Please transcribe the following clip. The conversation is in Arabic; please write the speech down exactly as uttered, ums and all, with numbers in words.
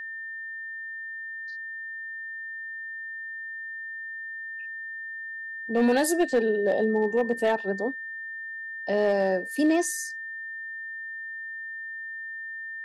بمناسبة ال- الموضوع بتاع الرضا، آه في ناس